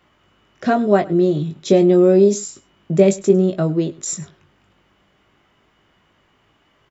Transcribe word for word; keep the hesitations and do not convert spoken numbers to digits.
Come what may, January's destiny awaits.